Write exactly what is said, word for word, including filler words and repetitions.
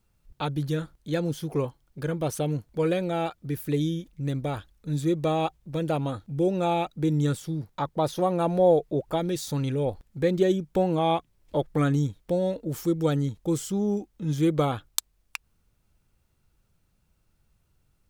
Abidjan, Yamoussoukro, Grand Bassam, Bolenga Befleyi Nemba, Nzoueba Bandama, Bonga Beniansou, Akpasouanga mo Okame Sonilo, Bendiayi Ponga Oklani, Pon Ufweboigny, Kossou Nzoueba.